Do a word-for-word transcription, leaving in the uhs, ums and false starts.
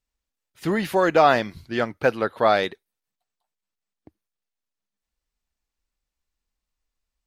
Three for a dime, the young peddler cried.